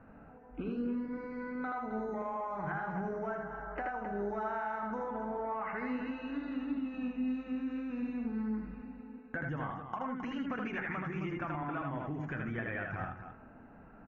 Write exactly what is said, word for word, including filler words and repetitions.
إن الله هو التواب الرحيم। तर्जुमा, अब उन तीन पर भी रहमत हुई जिनका मामला मौकूफ कर दिया गया था।